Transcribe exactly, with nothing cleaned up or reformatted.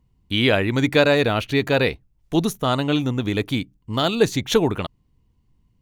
ഈ അഴിമതിക്കാരായ രാഷ്ട്രീയക്കാരെ പൊതുസ്ഥാനങ്ങളിൽ നിന്ന് വിലക്കി നല്ല ശിക്ഷ കൊടുക്കണം.